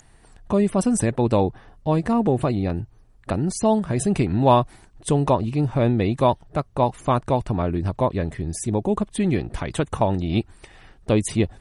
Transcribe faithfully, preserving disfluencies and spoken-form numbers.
據法新社報道，外交部發言人耿桑喺星期五話，中國已經向美國、德國、法國同埋聯合國人權事務高級專員提出抗議。對此，